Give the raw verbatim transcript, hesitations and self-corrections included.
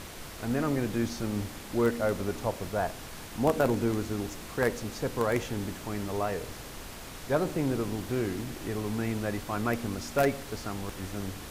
And then I'm going to do some work over the top of that. And what that'll do is it'll create some separation between the layers. The other thing that it'll do, it'll mean that if I make a mistake for some reason